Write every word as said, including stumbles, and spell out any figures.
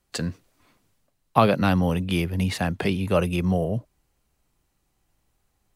and I got no more to give, and he's saying, Pete, you got to give more.